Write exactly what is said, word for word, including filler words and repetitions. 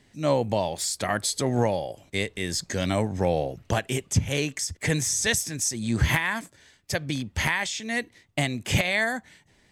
snowball starts to roll, it is gonna roll. But it takes consistency. You have to be passionate and care.